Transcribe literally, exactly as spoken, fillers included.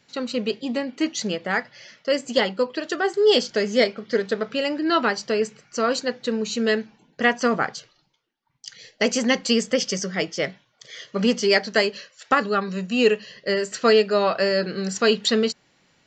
siebie identycznie, tak? To jest jajko, które trzeba znieść, to jest jajko, które trzeba pielęgnować, to jest coś, nad czym musimy pracować. Dajcie znać, czy jesteście, słuchajcie. Bo wiecie, ja tutaj wpadłam w wir swojego, swoich przemyśleń.